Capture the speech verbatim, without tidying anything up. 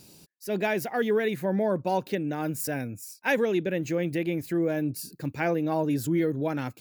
So guys, are you ready for more Balkan nonsense? I've really been enjoying digging through and compiling all these weird one-off